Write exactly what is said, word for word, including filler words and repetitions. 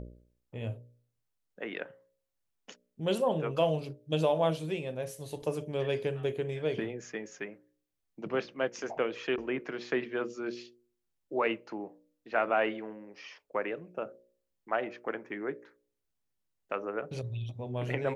Yeah. Aí é. Mas não, então, dá uns, mas dá uma ajudinha, né? Se não só estás a comer bacon, bacon e bacon. Sim, sim, sim. Depois metes então os seis litros, seis vezes oito, já dá aí uns quarenta? Mais? quarenta e oito? Estás a ver? Já tens uma ajudinha.